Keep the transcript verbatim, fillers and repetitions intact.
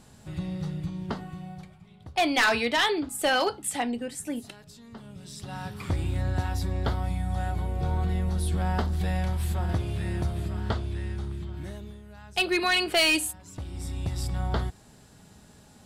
And now you're done, so it's time to go to sleep. It's like realizing all you ever wanted was right there in front of you. Angry morning face.